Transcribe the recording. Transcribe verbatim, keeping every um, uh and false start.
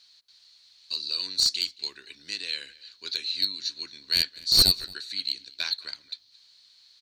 A lone skateboarder in midair with a huge wooden ramp and silver graffiti in the background.